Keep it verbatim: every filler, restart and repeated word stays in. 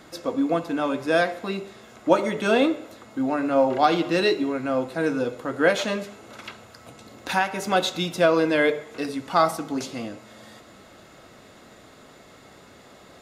But we want to know exactly what you're doing. We want to know why you did it. You want to know kind of the progression. Pack as much detail in there as you possibly can.